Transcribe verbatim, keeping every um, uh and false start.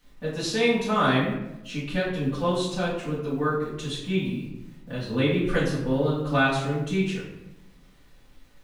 At the same time, she kept in close touch with the work at Tuskegee as lady principal and classroom teacher.